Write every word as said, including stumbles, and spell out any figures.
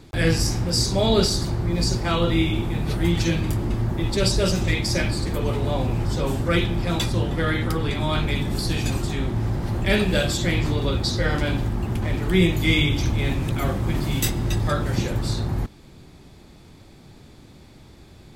As the smallest municipality in the region, it just doesn't make sense to go it alone. So Brighton Council very early on made the decision to end that strange little experiment and to re-engage in our Quinte partnerships.